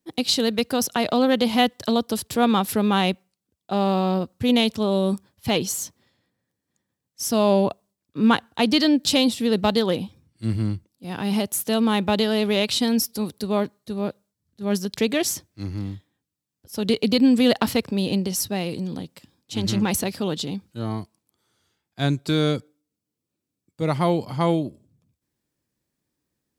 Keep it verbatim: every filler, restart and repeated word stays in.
actually, because I already had a lot of trauma from my uh, prenatal phase. So my I didn't change really bodily. Mm-hmm. Yeah, I had still my bodily reactions to, toward, toward towards the triggers. Mm-hmm. So th- it didn't really affect me in this way, in like changing mm-hmm. my psychology. Yeah, and uh, but how how